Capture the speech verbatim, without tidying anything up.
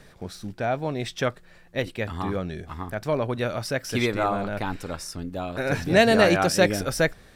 hosszú távon, és csak egy-kettő a nő. Aha. Tehát valahogy a, a szexes kivéve témánál... Kivéve a kántorasszony, de a... ne, ne, ne, itt a, szex, a, szex,